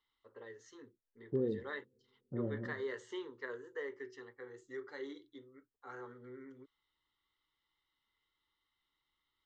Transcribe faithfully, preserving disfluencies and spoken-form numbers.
atrás, assim, meio pose de Sei. herói. Eu fui Aham. cair assim, que as ideias que eu tinha na cabeça. E eu caí e a